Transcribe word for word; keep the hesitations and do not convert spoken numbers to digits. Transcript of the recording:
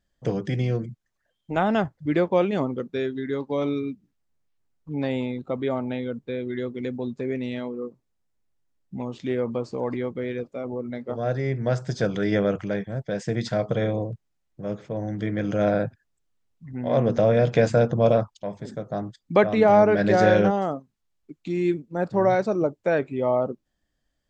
तो होती नहीं होगी। ना ना, वीडियो कॉल नहीं ऑन करते, वीडियो कॉल नहीं, कभी ऑन नहीं करते, वीडियो के लिए बोलते भी नहीं है वो लोग। मोस्टली बस ऑडियो का ही रहता है बोलने का। तुम्हारी मस्त चल रही है वर्क लाइफ है, पैसे भी छाप रहे हो, वर्क फ्रॉम होम भी मिल रहा है। और हम्म। बताओ यार, कैसा है तुम्हारा ऑफिस का काम? बट काम धाम, यार क्या है मैनेजर? ना, कि मैं थोड़ा हम्म। ऐसा लगता है कि यार